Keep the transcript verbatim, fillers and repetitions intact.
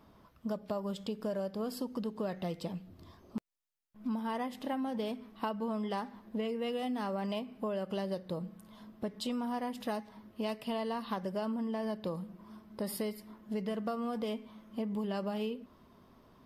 गप्पा गोष्टी करत व सुखदुःख वाटायच्या. महाराष्ट्रामध्ये हा भोंडला वेगवेगळ्या नावाने ओळखला जातो. पश्चिम महाराष्ट्रात या खेळाला हादगा म्हणला जातो. तसेच विदर्भामध्ये हे भुलाबाई